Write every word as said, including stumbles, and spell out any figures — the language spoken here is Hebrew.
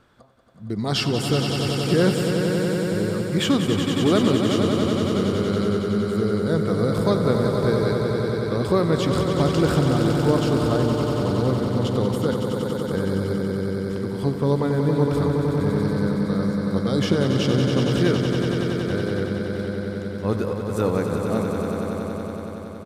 במה שהוא עושה כיף, הרגישו את זה, שכולם הרגישו את זה. ואין, אתה לא יכול באמת, אתה לא יכול באמת שאכפת לך מהלקוח שלך, אם אתה כבר לא אוהב את מה שאתה עושה. לקוחות כבר לא מעניינים אותך. ודאי שהם משלמים את המחיר. עוד, זהו רגע, זהו.